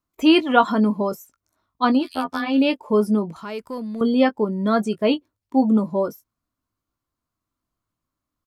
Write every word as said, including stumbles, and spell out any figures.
स्थिर रहनुहोस् अनि तपाईँले खोज्नु भएको मूल्यको नजिकै पुग्नुहोस्।